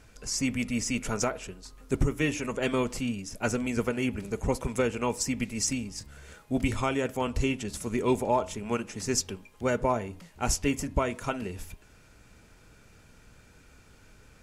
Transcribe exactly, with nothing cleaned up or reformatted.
C B D C transactions. The provision of M O Ts as a means of enabling the cross-conversion of C B D Cs will be highly advantageous for the overarching monetary system, whereby, as stated by Cunliffe,